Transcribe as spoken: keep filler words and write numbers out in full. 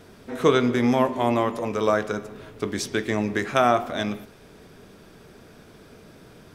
I couldn't be more honored and delighted to be speaking on behalf and